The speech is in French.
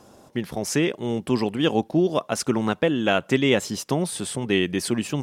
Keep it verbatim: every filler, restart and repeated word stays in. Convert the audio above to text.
mille Français ont aujourd'hui recours à ce que l'on appelle la téléassistance. Ce sont des, des solutions